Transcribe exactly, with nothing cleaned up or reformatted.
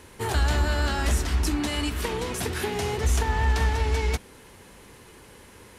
Too many things to criticize.